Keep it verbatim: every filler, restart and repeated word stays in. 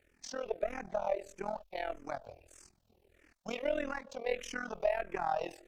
sure the bad guys don't have weapons. We'd really like to make sure the bad guys